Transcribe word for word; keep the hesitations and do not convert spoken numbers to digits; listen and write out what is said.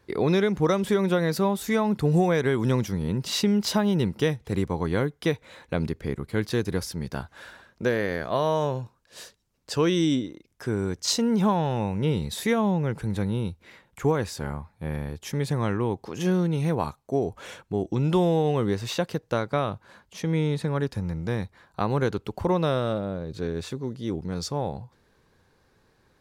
오늘은 보람 수영장에서 수영 동호회를 운영 중인 심창희님께 대리버거 열 개 람디페이로 결제해드렸습니다. 네, 어, 저희 그 친형이 수영을 굉장히 좋아했어요. 예, 취미생활로 꾸준히 해왔고, 뭐, 운동을 위해서 시작했다가 취미생활이 됐는데, 아무래도 또 코로나 이제 시국이 오면서